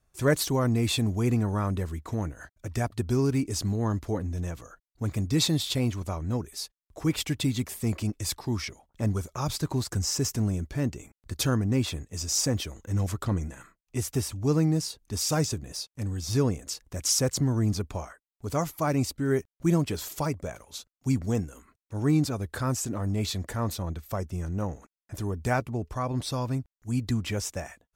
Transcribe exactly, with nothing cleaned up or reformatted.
Threats to our nation waiting around every corner. Adaptability is more important than ever. When conditions change without notice, quick strategic thinking is crucial. And with obstacles consistently impending, determination is essential in overcoming them. It's this willingness, decisiveness, and resilience that sets Marines apart. With our fighting spirit, we don't just fight battles, we win them. Marines are the constant our nation counts on to fight the unknown. And through adaptable problem solving, we do just that.